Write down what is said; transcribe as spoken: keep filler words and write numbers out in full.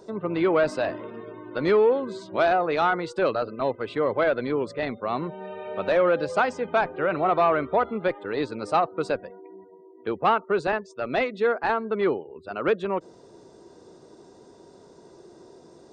From the U S A. The mules, well, the Army still doesn't know for sure where the mules came from, but they were a decisive factor in one of our important victories in the South Pacific. DuPont presents The Major and the Mules, an original...